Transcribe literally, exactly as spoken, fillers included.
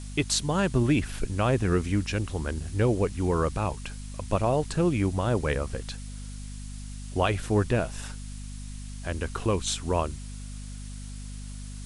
It's my belief neither of you gentlemen know what you are about, but I'll tell you my way of it. Life or death, and a close run.